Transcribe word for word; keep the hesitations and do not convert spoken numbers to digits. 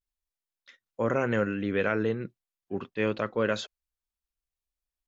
Horra neoliberalen urteotako erasoa.